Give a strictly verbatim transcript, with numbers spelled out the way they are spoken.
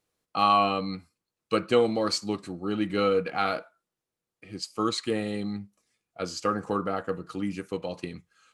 Um, but Dylan Morris looked really good at his first game as a starting quarterback of a collegiate football team.